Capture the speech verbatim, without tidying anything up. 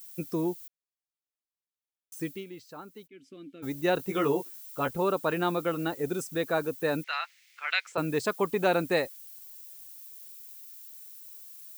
ಅಂತೂ ಸಿಟಿಲಿ ಶಾಂತಿ ಕೆಡಿಸುವಂತ ವಿದ್ಯಾರ್ಥಿಗಳು ಕಠೋರ ಪರಿಣಾಮಗಳನ್ನ ಎದುರಿಸ್ಬೇಕಾಗತ್ತೆ ಅಂತ ಖಡಕ್ ಸಂದೇಶ ಕೊಟ್ಟಿದಾರಂತೆ.